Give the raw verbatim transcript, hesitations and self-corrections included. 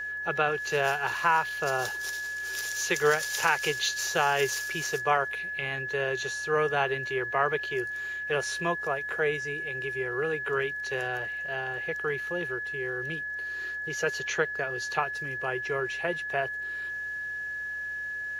about uh, a half uh, cigarette packaged size piece of bark and uh, just throw that into your barbecue. It'll smoke like crazy and give you a really great uh, uh, hickory flavor to your meat. At least that's a trick that was taught to me by George Hedgepeth.